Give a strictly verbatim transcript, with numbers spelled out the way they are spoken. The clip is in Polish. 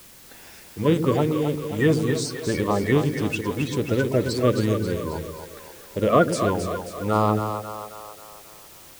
Moi kochani, Jezus w tej Ewangelii, której przytoczyliście o talentach, wzywa do jednego. Reakcją na